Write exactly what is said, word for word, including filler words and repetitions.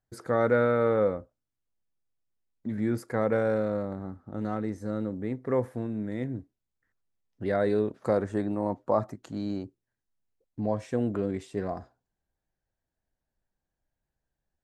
Os cara, vi os cara analisando bem profundo mesmo. E aí o cara chega numa parte que mostra um gangster lá.